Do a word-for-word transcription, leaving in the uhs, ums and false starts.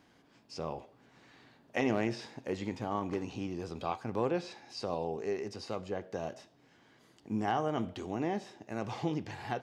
So anyways, as you can tell, I'm getting heated as I'm talking about it. So it's a subject that now that I'm doing it, and I've only been at